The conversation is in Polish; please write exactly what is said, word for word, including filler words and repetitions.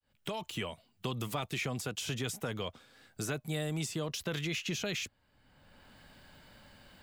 Tokio do dwa tysiące trzydziestego zetnie emisję o czterdzieści sześć